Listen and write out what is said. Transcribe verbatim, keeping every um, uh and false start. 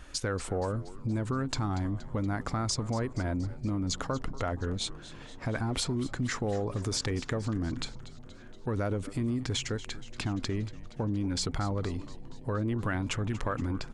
Therefore, never a time when that class of white men, known as carpetbaggers, had absolute control of the state government, or that of any district, county, or municipality, or any branch or department